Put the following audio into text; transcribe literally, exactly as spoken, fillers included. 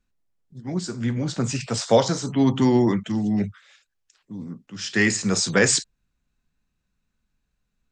Wie muss, wie muss man sich das vorstellen? Also du, du, du, du, du stehst in das West